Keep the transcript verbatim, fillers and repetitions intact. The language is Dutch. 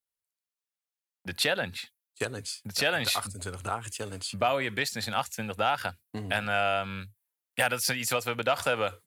De challenge. Challenge. De challenge. De achtentwintig dagen challenge. Bouw je business in achtentwintig dagen. Mm. En um, ja, dat is iets wat we bedacht hebben.